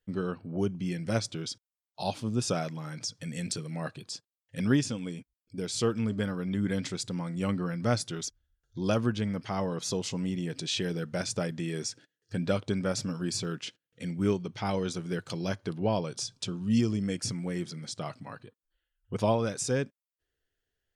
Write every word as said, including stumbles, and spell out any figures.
would-be investors off of the sidelines and into the markets. And recently, there's certainly been a renewed interest among younger investors leveraging the power of social media to share their best ideas, conduct investment research, and wield the powers of their collective wallets to really make some waves in the stock market. With all of that said,